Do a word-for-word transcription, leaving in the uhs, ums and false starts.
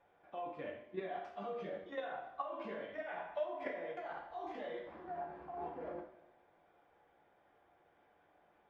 Okay. Yeah, okay. Yeah, okay. Yeah, okay. Yeah, okay. Yeah, okay.